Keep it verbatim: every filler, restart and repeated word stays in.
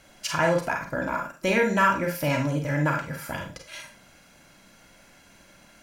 child back or not. They're not your family. They're not your friend.